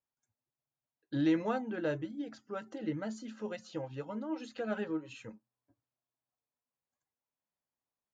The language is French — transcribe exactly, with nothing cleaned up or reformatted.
Les moines de l'abbaye exploitaient les massifs forestiers environnants jusqu'à la Révolution.